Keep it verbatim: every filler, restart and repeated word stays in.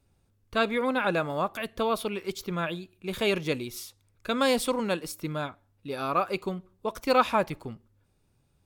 تابعونا على مواقع التواصل الاجتماعي لخير جليس، كما يسرنا الاستماع لآرائكم واقتراحاتكم.